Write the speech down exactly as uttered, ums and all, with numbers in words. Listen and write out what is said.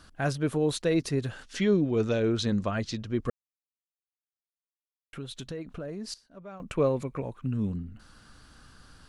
As before stated, few were those invited to be present. It was to take place about twelve o'clock noon.